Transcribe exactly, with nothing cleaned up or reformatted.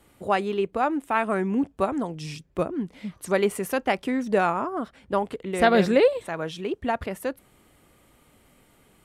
broyer les pommes, faire un mou de pomme, donc du jus de pomme. Tu vas laisser ça, ta cuve dehors. Donc le, ça va le, geler? Ça va geler. Puis là, après ça,